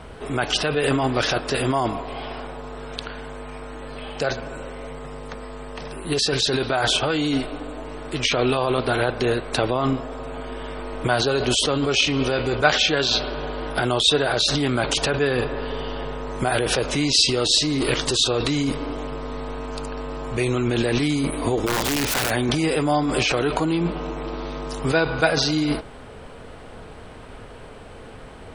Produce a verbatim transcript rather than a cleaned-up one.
مکتب امام و خط امام در یه سلسله بحث هایی انشاءالله حالا در حد توان معذر دوستان باشیم و به بخشی از عناصر اصلی مکتب معرفتی، سیاسی، اقتصادی، بین المللی، حقوقی، فرهنگی امام اشاره کنیم و بعضی